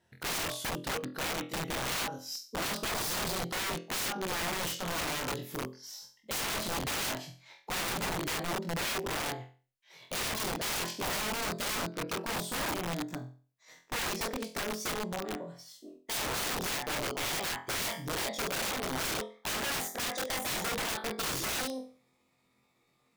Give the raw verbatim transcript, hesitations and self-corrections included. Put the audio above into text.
Calço tropical e temperadas. Nós passamos então de quatro milhões de toneladas de frutas. Essa atividade quase uma atividade muito bem popular. É uma atividade que vai aumentando porque o consumo vai aumentando. Por isso acreditamos ser um bom negócio. Além de acordo com a EMATER, durante o verão, algumas práticas ajudam a proteger